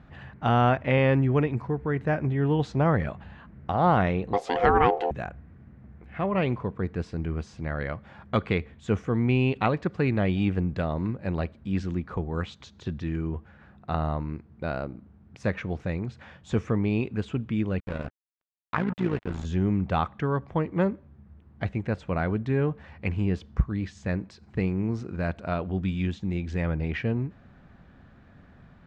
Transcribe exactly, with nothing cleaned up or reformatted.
uh, and you want to incorporate that into your little scenario. I, let's see, how would I do that? How would I incorporate this into a scenario? Okay, so for me, I like to play naive and dumb and like easily coerced to do um, uh, sexual things. So for me, this would be like a, I would do like a Zoom doctor appointment. I think that's what I would do. And he has pre-sent things that uh, will be used in the examination.